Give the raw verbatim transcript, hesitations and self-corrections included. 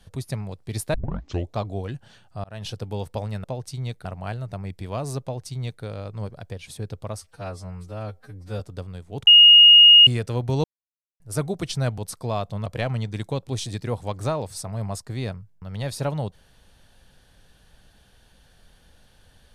Допустим, вот перестать алкоголь. Раньше это было вполне на полтинник, нормально, там и пивас за полтинник. Ну, опять же, все это по рассказам, да, когда-то давно и водку. И этого было. Закупочная ботсклад, он прямо недалеко от площади трех вокзалов в самой Москве. Но меня все равно...